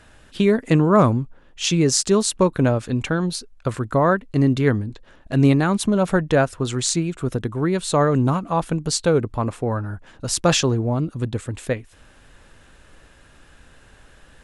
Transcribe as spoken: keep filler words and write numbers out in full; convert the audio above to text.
Here in Rome, she is still spoken of in terms of regard and endearment, and the announcement of her death was received with a degree of sorrow not often bestowed upon a foreigner, especially one of a different faith.